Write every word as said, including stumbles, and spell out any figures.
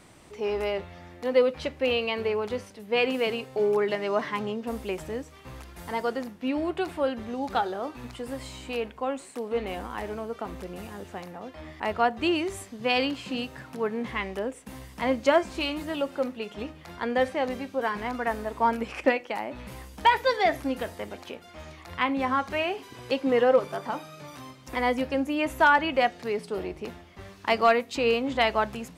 थे where you know they were chipping and they were just very very old and they were hanging from places. And I got this beautiful blue color, which is a shade called Souvenir. I don't know the company, I'll find out. I got these very chic wooden handles and it just changed the look completely. अंदर से अभी भी पुराना है, but अंदर कौन देख रहा है क्या है? पैसे वेस्ट नहीं करते बच्चे. And यहाँ पे एक mirror होता था. And as you can see, ये सारी depth waste हो रही थी. I got it changed. I got these